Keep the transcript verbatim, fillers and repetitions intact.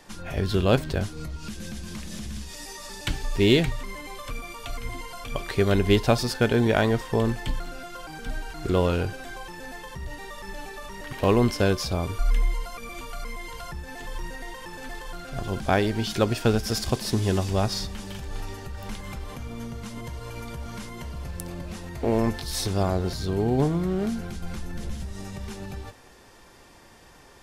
Hä, wieso läuft der? W? Okay, meine W-Taste ist gerade irgendwie eingefroren. Lol. Lol und seltsam. Ja, wobei, ich glaube, ich versetze es trotzdem hier noch was. Und zwar so.